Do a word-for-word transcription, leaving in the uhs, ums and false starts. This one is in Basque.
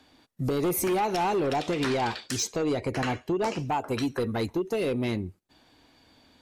Berezia da lorategia, historiak eta naturak bat egiten baitute hemen.